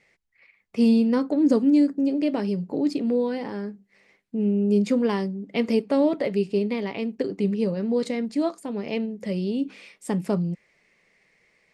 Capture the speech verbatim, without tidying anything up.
Thì nó cũng giống như những cái bảo hiểm cũ chị mua ấy ạ. Ừm, Nhìn chung là em thấy tốt, tại vì cái này là em tự tìm hiểu em mua cho em trước, xong rồi em thấy sản phẩm